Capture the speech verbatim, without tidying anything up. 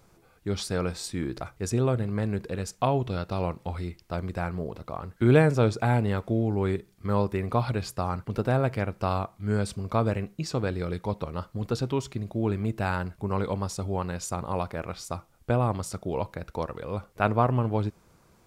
jos ei ole syytä, ja silloin en mennyt edes autoja talon ohi tai mitään muutakaan. Yleensä jos ääniä kuului, me oltiin kahdestaan, mutta tällä kertaa myös mun kaverin isoveli oli kotona, mutta se tuskin kuuli mitään, kun oli omassa huoneessaan alakerrassa, pelaamassa kuulokkeet korvilla. Tän varmaan voisi